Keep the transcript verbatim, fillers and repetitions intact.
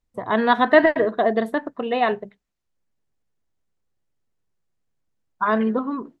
انا خدتها در- درستها في الكليه على فكره. عندهم